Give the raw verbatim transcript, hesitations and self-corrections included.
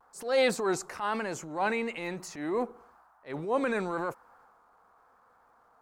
Slaves were as common as running into a woman in the river.